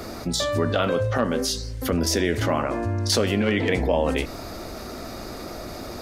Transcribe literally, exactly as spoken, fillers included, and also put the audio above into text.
We're done with permits from the City of Toronto, so you know you're getting quality.